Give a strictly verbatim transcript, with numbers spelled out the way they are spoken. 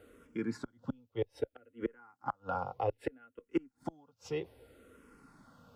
il Ristori Quinquies arriverà alla, al Senato e forse